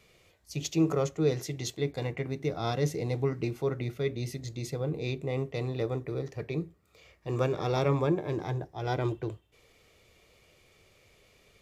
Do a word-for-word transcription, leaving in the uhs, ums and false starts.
sixteen cross two L C D display connected with the R S enabled D four, D five, D six, D seven, eight, nine, ten, eleven, twelve, thirteen, and one alarm one and an alarm two.